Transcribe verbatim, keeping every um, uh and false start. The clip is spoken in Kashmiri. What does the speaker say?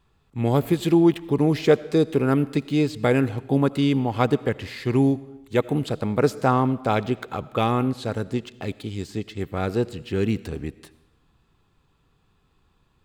محٲفظ روٗدۍ کنۄہ شیتھ تہٕ ترٗنمنتھ کِس بین الحکوٗمتی معاہدٕ پٮ۪ٹھٕ شروٗع یکُم ستمبرس تام تاجک افغان سرحدٕچ اَکہِ حصٕچ حفاظت جٲری تھٲوِتھ۔